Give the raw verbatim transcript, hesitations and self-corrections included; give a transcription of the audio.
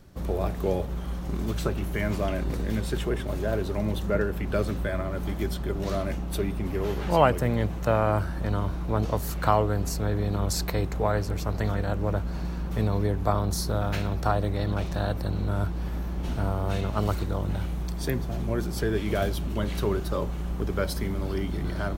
Palat goal. It looks like he fans on it. In a situation like that, is it almost better if he doesn't fan on it, if he gets good wood on it, so you can get over it? Well, I think it, uh, you know, one of Calvin's, maybe, you know, skate wise or something like that. What a, you know, weird bounce, uh, you know, tie the game like that, and uh, uh, you know, unlucky goal in that. Same time, what does it say that you guys went toe to toe with the best team in the league and you had them?